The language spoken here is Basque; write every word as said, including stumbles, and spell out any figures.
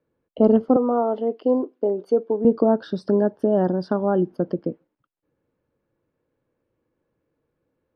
Erreforma horrekin pentsio publikoak sostengatzea errazagoa litzateke.